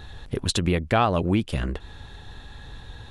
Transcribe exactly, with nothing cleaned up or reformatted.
It was to be a gala weekend.